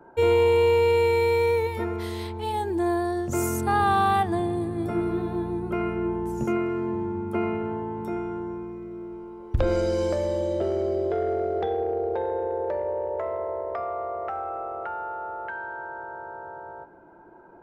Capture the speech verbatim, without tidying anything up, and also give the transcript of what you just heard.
In the silence,